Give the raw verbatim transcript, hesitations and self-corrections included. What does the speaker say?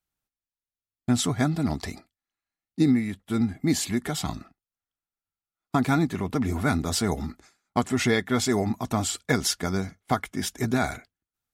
Men så händer någonting. I myten misslyckas han. Han kan inte låta bli att vända sig om, att försäkra sig om att hans älskade faktiskt är där.